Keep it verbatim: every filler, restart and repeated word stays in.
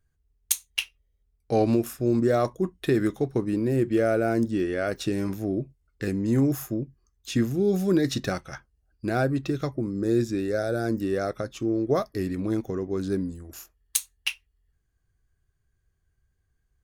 Omufumbi akutte ebikopo bina ebya langi eya kyenvu, emmyufu, kivuuvu ne kitaka n'abiteeka ku mmeeza eya langi eya kacungwa erimu enkoloboze emmyufu.